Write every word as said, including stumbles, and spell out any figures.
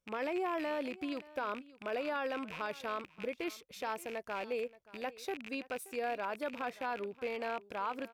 मळयाळ लिपियुक्तां मळयाळम् भाषां ब्रिटिश् शासनकाले लक्षद्वीपस्य राजभाषारूपेण प्रावृत्ताम्।